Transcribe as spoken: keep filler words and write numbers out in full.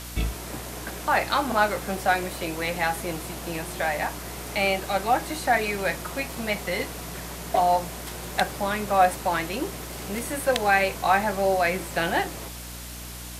Hi, I'm Margaret from Sewing Machine Warehouse in Sydney, Australia, and I'd like to show you a quick method of applying bias binding. And this is the way I have always done it.